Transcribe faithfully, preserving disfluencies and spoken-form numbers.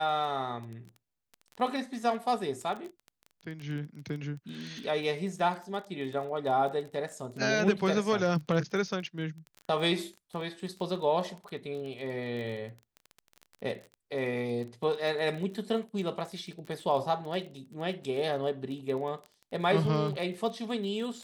Pra o que eles precisavam fazer, sabe? Entendi, entendi. E aí é His Dark Materials, dá uma olhada, é interessante. É, depois interessante. Eu vou olhar, parece interessante mesmo. Talvez, talvez tua esposa goste, porque tem... É, é, é, tipo, é, é muito tranquila pra assistir com o pessoal, sabe? Não é, não é guerra, não é briga, é uma... É mais uhum. um... É infanto juvenil,